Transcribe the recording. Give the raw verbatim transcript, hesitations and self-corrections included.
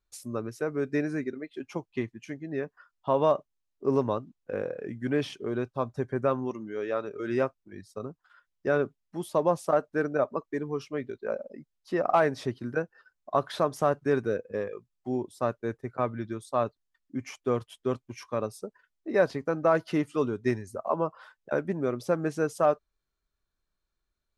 aslında mesela böyle denize girmek çok keyifli. Çünkü niye? Hava ılıman, e, güneş öyle tam tepeden vurmuyor. Yani öyle yakmıyor insanı. Yani bu sabah saatlerinde yapmak benim hoşuma gidiyor. Yani ki aynı şekilde akşam saatleri de e, bu saatlere tekabül ediyor. Saat üç dört dört buçuk arası. E, Gerçekten daha keyifli oluyor denizde. Ama yani bilmiyorum, sen mesela saat